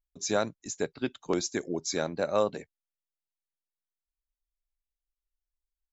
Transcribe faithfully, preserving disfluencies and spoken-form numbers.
Ozean ist der drittgrößte Ozean der Erde.